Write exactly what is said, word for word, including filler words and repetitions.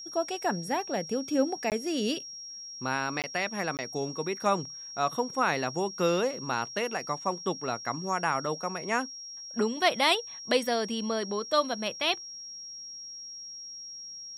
Có cái cảm giác là thiếu thiếu một cái gì ý. Mà mẹ Tép hay là mẹ Cốm có biết không, à, không phải là vô cớ ấy, mà Tết lại có phong tục là cắm hoa đào đâu các mẹ nhá. Đúng vậy đấy, bây giờ thì mời bố Tôm và mẹ Tép